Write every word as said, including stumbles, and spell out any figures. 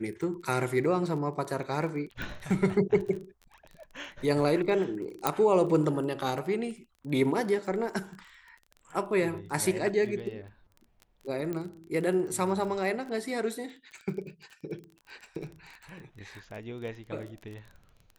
itu Kak Harvey doang sama pacar Kak Harvey. Yang lain kan aku walaupun temennya Kak Harvey nih diem aja karena apa ya asik aja gitu ya. Gak enak ya, dan sama-sama gak enak gak sih harusnya? Ya susah juga sih kalau gitu ya.